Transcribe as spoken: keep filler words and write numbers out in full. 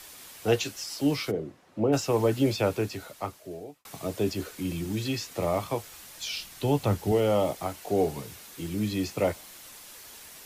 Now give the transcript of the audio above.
Значит, слушаем. Мы освободимся от этих оков, от этих иллюзий, страхов. Что такое оковы, иллюзии и страхи?